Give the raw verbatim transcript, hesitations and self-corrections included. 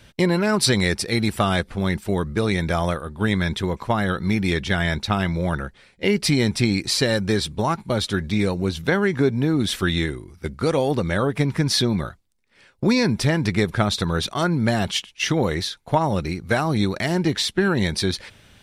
In announcing its eighty-five point four billion dollars agreement to acquire media giant Time Warner, A T and T said this blockbuster deal was very good news for you, the good old American consumer. We intend to give customers unmatched choice, quality, value, and experiences